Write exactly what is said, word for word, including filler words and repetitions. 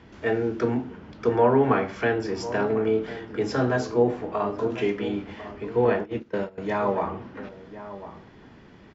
And tom- tomorrow my friends is telling me, Vincent, let's go for uh, go J B. We go and eat the Ya Wang.